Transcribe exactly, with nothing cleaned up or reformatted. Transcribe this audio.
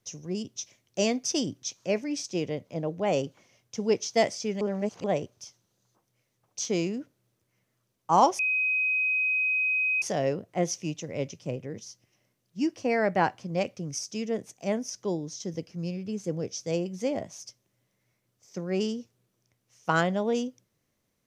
to reach and teach every student in a way to which that student can relate. Two, also, as future educators, you care about connecting students and schools to the communities in which they exist. Three, finally,